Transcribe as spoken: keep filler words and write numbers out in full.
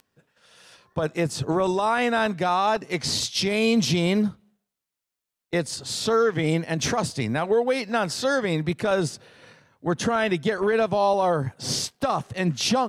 But it's relying on God, exchanging, it's serving and trusting. Now, we're waiting on serving because we're trying to get rid of all our stuff and junk